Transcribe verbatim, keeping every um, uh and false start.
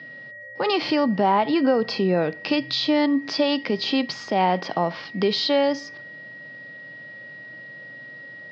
When you feel bad, you go to your kitchen, take a cheap set of dishes,